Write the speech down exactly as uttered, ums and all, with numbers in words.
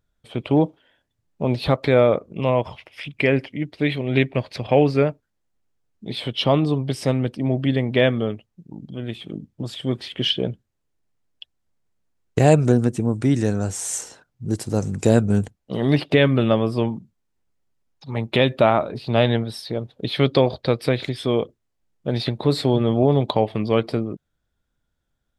für tue. Und ich habe ja noch viel Geld übrig und lebe noch zu Hause. Ich würde schon so ein bisschen mit Immobilien gamblen, will ich, muss ich wirklich gestehen. Gamblen mit Immobilien, was willst du dann gamblen? Nicht gamblen, aber so mein Geld da hinein investieren. Ich würde auch tatsächlich so, wenn ich in Kosovo eine Wohnung kaufen sollte,